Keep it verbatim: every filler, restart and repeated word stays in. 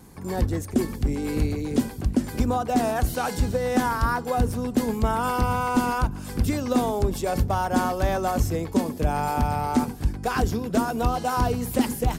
de escrever. Que moda é essa de ver a água azul do mar? De longe as paralelas se encontrar. Caju da noda, isso é certo.